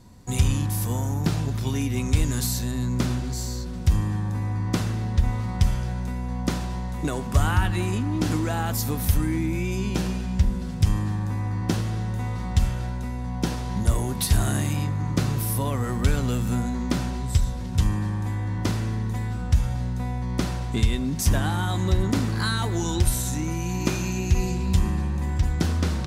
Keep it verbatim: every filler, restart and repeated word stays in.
Needful pleading innocence. Nobody rides for free. No time for irrelevance. In time I will see.